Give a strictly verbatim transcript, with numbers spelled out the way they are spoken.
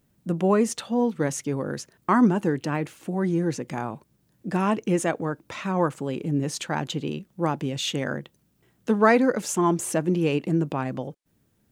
The boys told rescuers, "Our mother died four years ago." God is at work powerfully in this tragedy, Rabia shared. The writer of Psalm seventy-eight in the Bible